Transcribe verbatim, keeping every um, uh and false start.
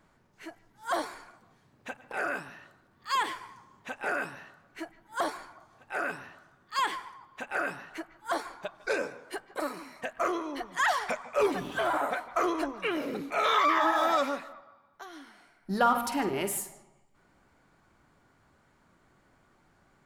Love tennis?